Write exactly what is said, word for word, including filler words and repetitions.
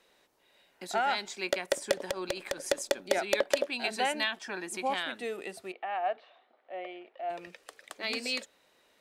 It ah. eventually gets through the whole ecosystem. Yeah. So you're keeping it as natural as you what can. What we do is we add a... Um, now you need...